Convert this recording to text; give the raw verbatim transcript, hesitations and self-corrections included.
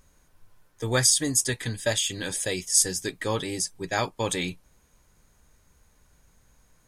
The Westminster Confession of Faith says that God is "without body".